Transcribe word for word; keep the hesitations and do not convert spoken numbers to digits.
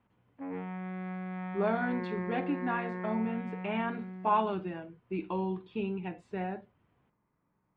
Learn to recognize omens and follow them, the old king had said.